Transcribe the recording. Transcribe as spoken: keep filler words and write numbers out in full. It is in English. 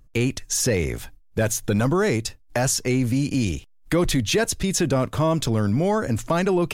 eight save. That's the number eight, S A V E. Go to jets pizza dot com to learn more and find a location.